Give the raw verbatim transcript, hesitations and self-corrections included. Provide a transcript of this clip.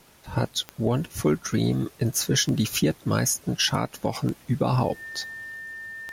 Hat Wonderful Dream inzwischen die viertmeisten Chartwochen überhaupt.